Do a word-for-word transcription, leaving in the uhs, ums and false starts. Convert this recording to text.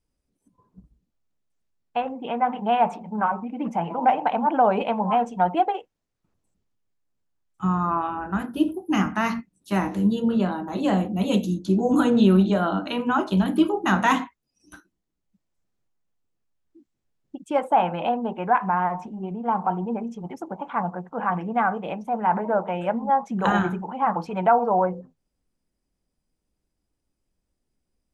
Em thì em đang định nghe là chị nói cái tình trải nghiệm lúc nãy mà em ngắt lời ấy, em muốn nghe chị nói tiếp ấy. Ờ, nói tiếp khúc nào ta? Chà, tự nhiên bây giờ nãy giờ nãy giờ chị chị buông hơi nhiều, giờ em nói chị nói tiếp khúc nào ta? Chị chia sẻ với em về cái đoạn mà chị đi làm quản lý như thế thì chị phải tiếp xúc với khách hàng ở cái cửa hàng đấy như nào đi, để em xem là bây giờ cái um, trình độ về dịch À, vụ khách hàng của chị đến đâu rồi.